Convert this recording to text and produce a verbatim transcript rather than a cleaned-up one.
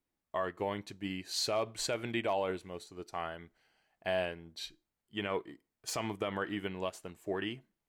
are going to be sub seventy dollars most of the time. And, you know, some of them are even less than forty.